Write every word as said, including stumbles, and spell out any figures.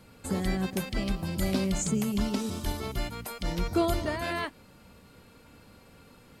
Porque merece encontrar